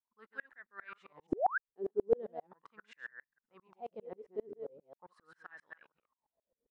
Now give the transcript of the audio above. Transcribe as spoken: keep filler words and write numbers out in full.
liquid preparations as the liniment or tincture may be taken extensively or suicidally.